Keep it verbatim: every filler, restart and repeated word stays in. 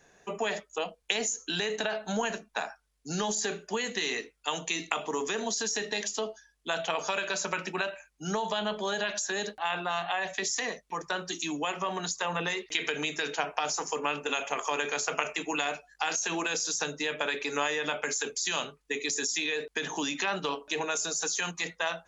propuesto es letra muerta. No se puede, aunque aprobemos ese texto, las trabajadoras de casa particular no van a poder acceder a la A F C. Por tanto, igual vamos a necesitar una ley que permita el traspaso formal de las trabajadoras de casa particular al seguro de cesantía para que no haya la percepción de que se sigue perjudicando, que es una sensación que está